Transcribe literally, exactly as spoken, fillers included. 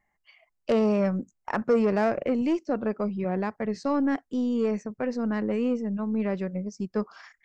eh, ah, pidió la, eh, listo, recogió a la persona y esa persona le dice, no, mira, yo necesito